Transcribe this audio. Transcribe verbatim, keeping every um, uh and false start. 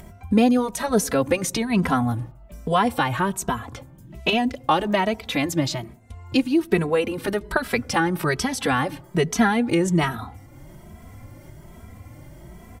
manual telescoping steering column, Wi-Fi hotspot, and automatic transmission. If you've been waiting for the perfect time for a test drive, the time is now.